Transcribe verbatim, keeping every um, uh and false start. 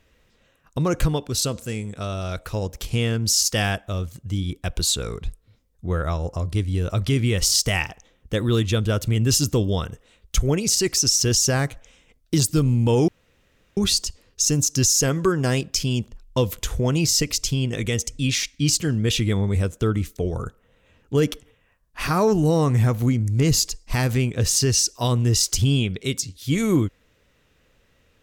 I'm going to come up with something uh, called Cam's stat of the episode, where I'll I'll give you I'll give you a stat that really jumped out to me, and this is the one. twenty-six assists, Zach, is the most since December nineteenth of twenty sixteen against East, Eastern Michigan when we had thirty-four. Like, how long have we missed having assists on this team? It's huge.